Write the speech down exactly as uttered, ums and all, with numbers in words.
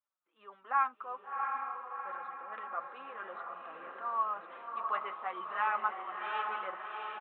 y un blanco, pues resulta ser el vampiro, los contagia a todos, y pues está el drama con él, el hermano.